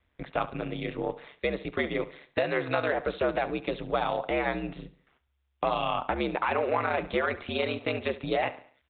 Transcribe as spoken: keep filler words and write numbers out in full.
stuff, and then the usual fantasy preview. Then there's another episode that week as well, and uh, I mean, I don't want to guarantee anything just yet,